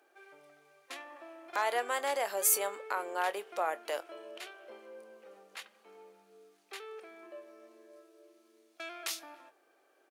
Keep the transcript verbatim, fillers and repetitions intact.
അരമന രഹസ്യം അങ്ങാടിപ്പാട്ട്.